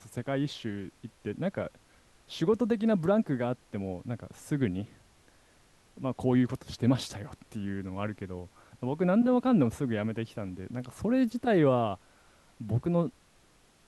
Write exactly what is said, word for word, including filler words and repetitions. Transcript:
世界一周行ってなんか仕事的なブランクがあってもなんかすぐに、まあ、こういうことしてましたよっていうのもあるけど、僕何でもかんでもすぐ辞めてきたんで、なんかそれ自体は僕の